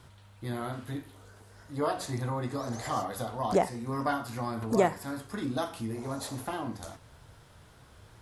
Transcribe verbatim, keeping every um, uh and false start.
You know, you actually had already got in the car, is that right? Yeah. So you were about to drive away. Yeah. So I was pretty lucky that you actually found her.